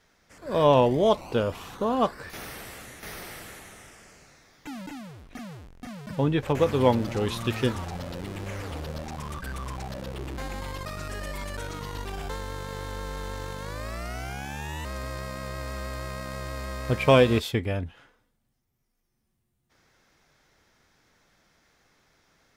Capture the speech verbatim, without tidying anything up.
Oh, what the fuck? I wonder if I've got the wrong joystick in. I'll try this again.